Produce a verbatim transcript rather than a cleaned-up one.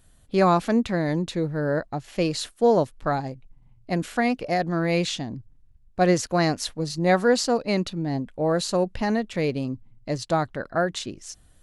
He often turned to her a face full of pride and frank admiration, but his glance was never so intimate or so penetrating as Doctor Archie's.